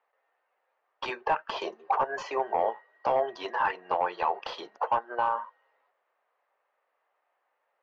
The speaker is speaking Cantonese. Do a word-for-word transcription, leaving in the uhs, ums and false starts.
叫得乾坤燒鵝，當然係內有乾坤啦